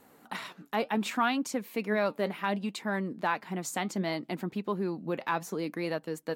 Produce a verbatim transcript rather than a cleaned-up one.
I, I'm trying to figure out then how do you turn that kind of sentiment, and from people who would absolutely agree that this, that